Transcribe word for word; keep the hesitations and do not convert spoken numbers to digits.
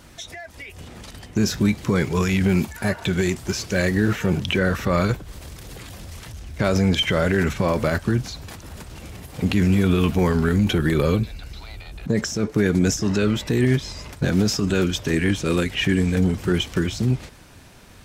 This weak point will even activate the stagger from Jar five, causing the Strider to fall backwards and giving you a little more room to reload. Next up we have Missile Devastators. Now Missile Devastators, I like shooting them in first person